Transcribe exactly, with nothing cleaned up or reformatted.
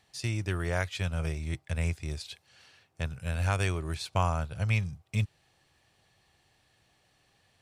see the reaction of a an atheist and, and how they would respond. I mean, in